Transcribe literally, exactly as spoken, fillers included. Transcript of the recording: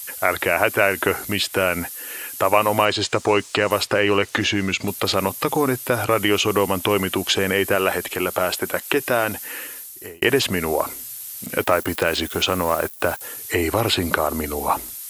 Älkää hätäilkö, mistään tavanomaisesta poikkeavasta ei ole kysymys, mutta sanottakoon, että Radio Sodoman toimitukseen ei tällä hetkellä päästetä ketään, ei edes minua. Tai pitäisikö sanoa, että ei varsinkaan minua.